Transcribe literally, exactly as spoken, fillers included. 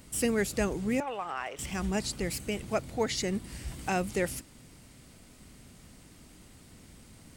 Consumers don't realize how much they're spent, what portion of their